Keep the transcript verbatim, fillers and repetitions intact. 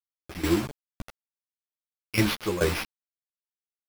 review, installation,